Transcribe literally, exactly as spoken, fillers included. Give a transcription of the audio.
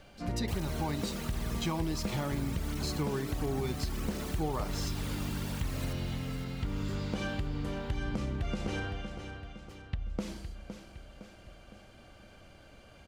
Particular point, John is carrying the story forward for us.